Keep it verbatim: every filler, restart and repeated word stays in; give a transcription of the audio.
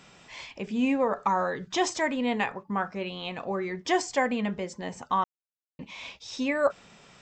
If you are, are just starting in network marketing or you're just starting a business online, here